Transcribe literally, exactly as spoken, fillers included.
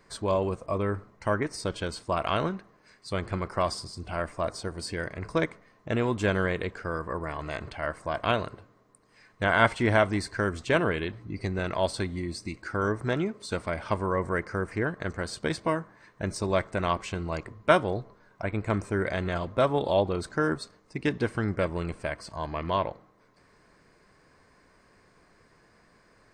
well with other targets such as flat island. So I can come across this entire flat surface here and click, and it will generate a curve around that entire flat island. Now after you have these curves generated, you can then also use the curve menu. So if I hover over a curve here and press spacebar and select an option like bevel, I can come through and now bevel all those curves to get differing beveling effects on my model.